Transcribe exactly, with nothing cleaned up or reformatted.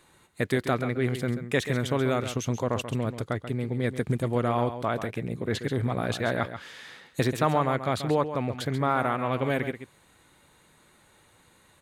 Että yhtäältä niin kuin ihmisten keskeinen solidaarisuus on korostunut, että kaikki niin kuin miettii, että miten voidaan auttaa etenkin niin kuin riskiryhmäläisiä. Ja, ja sitten samaan aikaan luottamuksen määrä on aika merkittävä.